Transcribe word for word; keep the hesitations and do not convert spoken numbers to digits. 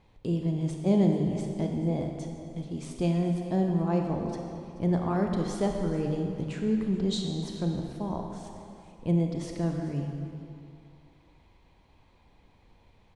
Even his enemies admit that he stands unrivaled in the art of separating the true conditions from the false in the discovery